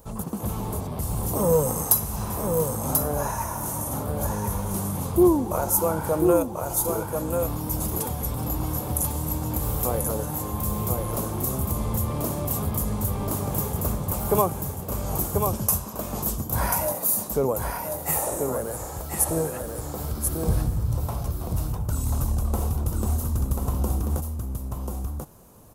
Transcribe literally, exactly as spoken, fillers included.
Woo. Last one coming Woo. up. Last one coming up. All right, Hunter. All right, Hunter. Come on. Come on. Good one. Good one, man. Let's do it. Let's do it.